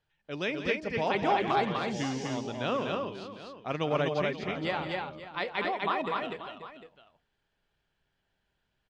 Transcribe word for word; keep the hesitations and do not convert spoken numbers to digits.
Elaine picked up all I don't mind mine two on the nose. nose. I don't know what I, I changed. Yeah, yeah, yeah. I, I don't I, mind, I don't mind it. Though.